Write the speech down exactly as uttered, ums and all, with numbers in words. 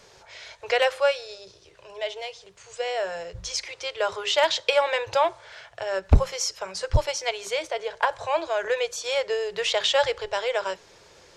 Donc à la fois, il, on imaginait qu'ils pouvaient euh, discuter de leurs recherches et en même temps euh, professe- enfin, se professionnaliser, c'est-à-dire apprendre le métier de, de chercheur et préparer leur avenir.